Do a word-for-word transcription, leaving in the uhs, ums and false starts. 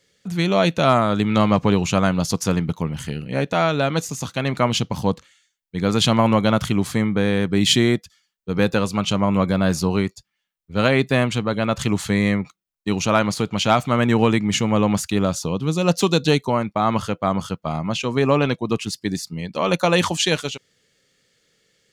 והיא לא הייתה למנוע מהפועל ירושלים לעשות סלים בכל מחיר, היא הייתה לאמץ את השחקנים כמה שפחות, בגלל זה שאמרנו הגנת חילופים באישית, וביתר הזמן שאמרנו הגנה אזורית, וראיתם שבהגנת חילופים, ירושלים עשו את מה שאף מאמן יורוליג משום מה לא משכיל לעשות, וזה לצוד את ג'יי כהן פעם אחרי פעם אחרי פעם, מה שהוביל לא לנקודות של ספידי סמית, או לקלעי חופשי אחרי ש...